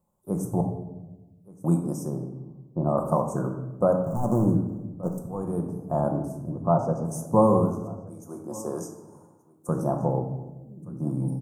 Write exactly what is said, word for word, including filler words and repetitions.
exploit weaknesses in our culture, but having exploited and, in the process, exposed these weaknesses, for example, the